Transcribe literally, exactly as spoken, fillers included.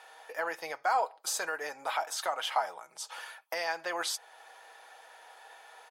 everything about centered in the Scottish Highlands. And they were